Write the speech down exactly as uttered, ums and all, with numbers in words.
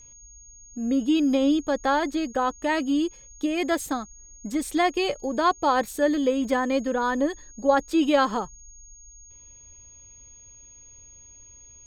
मिगी नेईं पता जे गाह्कै गी केह् दस्सां जिसलै के उ'दा पार्सल लेई जाने दुरान गोआची गेआ हा।